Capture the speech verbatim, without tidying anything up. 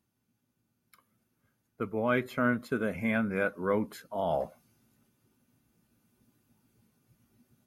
The boy turned to the hand that wrote all.